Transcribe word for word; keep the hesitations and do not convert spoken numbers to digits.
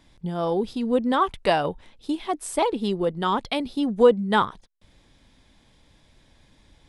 No, he would not go. He had said he would not, and he would not.